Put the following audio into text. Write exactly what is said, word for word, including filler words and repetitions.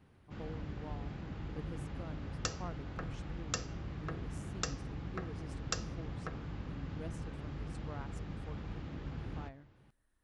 a hole in the wall, but his gun was hardly pushed through when it was seized with irresistible force and wrested from his grasp before he could open fire.